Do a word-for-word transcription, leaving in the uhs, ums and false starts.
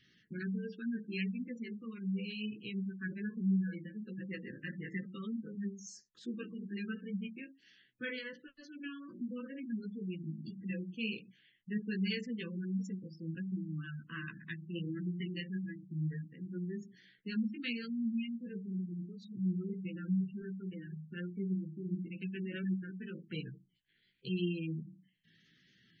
Una cosa es cuando aquí alguien que se escoge empezar de la comunidad y toca hacer, hacer todo, entonces es súper complejo al principio, pero ya después uno va organizando su vida y creo que después de eso ya uno se acostumbra como a, a, a que uno no tenga esa tranquilidad. Entonces, digamos que me ha ido muy bien, pero por momentos uno le pega mucho la soledad. Claro que uno tiene que aprender a avanzar, pero pero. Eh,